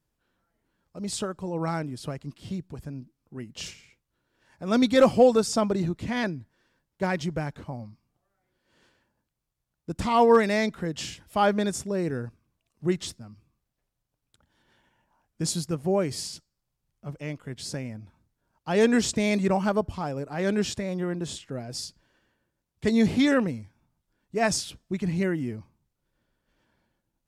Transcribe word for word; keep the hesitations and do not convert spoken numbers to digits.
Let me circle around you so I can keep within reach. And let me get a hold of somebody who can guide you back home. The tower in Anchorage, five minutes later, reached them. This is the voice of Anchorage saying, I understand you don't have a pilot. I understand you're in distress. Can you hear me? Yes, we can hear you.